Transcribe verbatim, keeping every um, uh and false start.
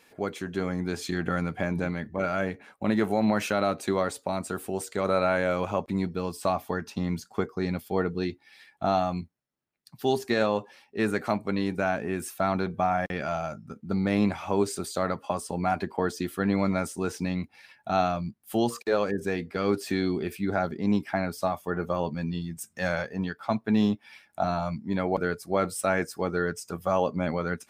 what you're doing this year during the pandemic. But I want to give one more shout out to our sponsor, Fullscale dot io, helping you build software teams quickly and affordably. Um, Fullscale is a company that is founded by uh, the, the main host of Startup Hustle, Matt DeCourcy. For anyone that's listening, um, Fullscale is a go-to if you have any kind of software development needs uh, in your company. Um, you know, whether it's websites, whether it's development, whether it's